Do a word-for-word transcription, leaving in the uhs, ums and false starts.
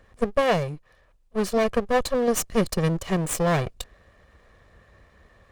The bay was like a bottomless pit of intense light.